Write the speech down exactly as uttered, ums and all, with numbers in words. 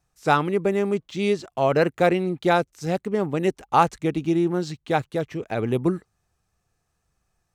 ژامنہِ بَنیمٕتۍ چیٖز آرڈر کرٕنۍ، کیٛاہ ژٕ ہٮ۪کہٕ مےٚ ونِتھ اَتھ کیٹگری منٛز کیٛاہ کیٛاہ چھ اویلیبل۔